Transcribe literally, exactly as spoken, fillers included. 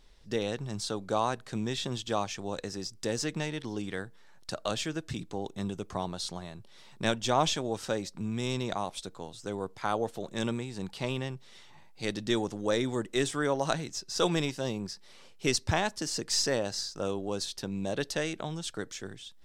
dead, and so God commissions Joshua as his designated leader to usher the people into the promised land. Now Joshua faced many obstacles. There were powerful enemies in Canaan. He had to deal with wayward Israelites, so many things. His path to success, though, was to meditate on the Scriptures,